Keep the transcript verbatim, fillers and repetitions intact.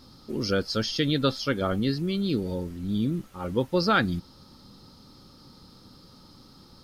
że coś się niedostrzegalnie zmieniło w nim albo poza nim.